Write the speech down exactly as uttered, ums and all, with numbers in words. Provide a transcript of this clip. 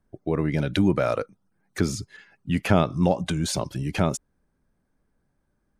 what are we going to do about it? Because you can't not do something. You can't